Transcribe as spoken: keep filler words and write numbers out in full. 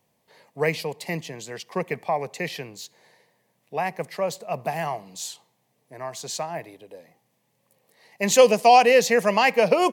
racial tensions, there's crooked politicians. Lack of trust abounds in our society today. And so the thought is here from Micah, who